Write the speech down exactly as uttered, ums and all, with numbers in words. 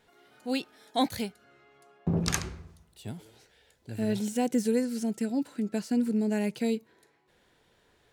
Oui, entrez. Tiens. Euh, Lisa, désolée de vous interrompre, une personne vous demande à l'accueil.